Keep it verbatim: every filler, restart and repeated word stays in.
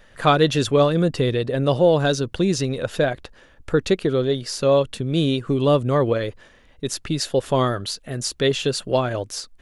Cottage is well imitated, and the whole has a pleasing effect, particularly so to me who love Norway, its peaceful farms and spacious wilds.